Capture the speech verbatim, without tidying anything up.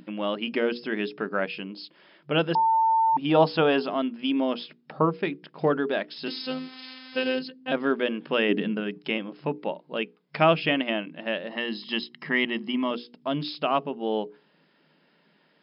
well. He goes through his progressions. But at the same time, he also is on the most perfect quarterback system that has ever been played in the game of football. Like, Kyle Shanahan ha- has just created the most unstoppable